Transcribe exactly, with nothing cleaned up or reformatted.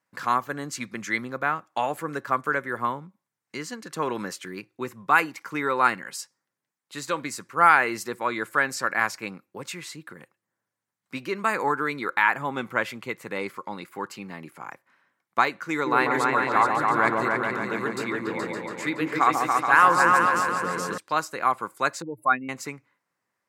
confidence you've been dreaming about, all from the comfort of your home, isn't a total mystery with Byte clear aligners. Just don't be surprised if all your friends start asking, what's your secret? Begin by ordering your at-home impression kit today for only fourteen ninety-five. Byte clear aligners are doctor-directed and delivered to your door. Treatment costs thousands of dollars, plus they offer flexible financing